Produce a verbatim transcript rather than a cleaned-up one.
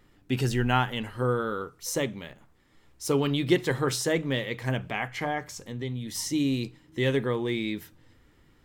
because you're not in her segment. So when you get to her segment, it kind of backtracks, and then you see the other girl leave.